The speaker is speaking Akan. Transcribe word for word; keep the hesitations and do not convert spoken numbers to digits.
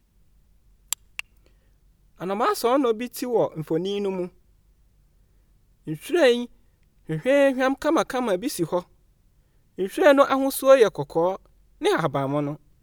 Anomasɔnno bi te wɔ mfonin no mu. Nhwiren hwehwɛhwam kamakama bi si hɔ. Nhwiren no ahosuo yɛ kɔkɔɔ ne ahabammono.